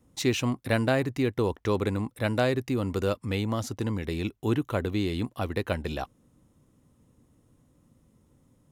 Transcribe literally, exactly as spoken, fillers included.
ശേഷം രണ്ടായിരത്തിയെട്ട് ഒക്ടോബറിനും രണ്ടായിരത്തിയൊമ്പത് മെയ് മാസത്തിനും ഇടയിൽ ഒരു കടുവയെയും അവിടെ കണ്ടില്ല.